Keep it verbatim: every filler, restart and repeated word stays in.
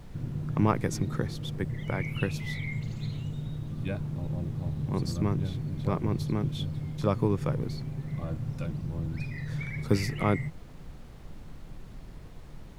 I might get some crisps, big bag of crisps. Yeah, I'll, I'll, I'll Monster Munch. Yeah, do you like Monster Munch? Do you like all the flavours? I don't mind. Because I...